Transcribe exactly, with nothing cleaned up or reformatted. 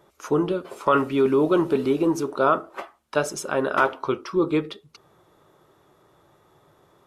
Funde von Biologen belegen sogar, dass es eine Art Kultur gibt,